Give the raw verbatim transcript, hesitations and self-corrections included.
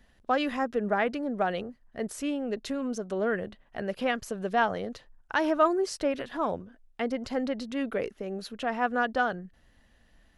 While you have been riding and running, and seeing the tombs of the learned, and the camps of the valiant, I have only stayed at home, and intended to do great things which I have not done.